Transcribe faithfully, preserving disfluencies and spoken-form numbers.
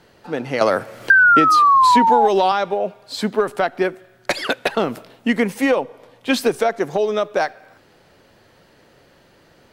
inhaler. It's super reliable, super effective. You can feel just the effect of holding up that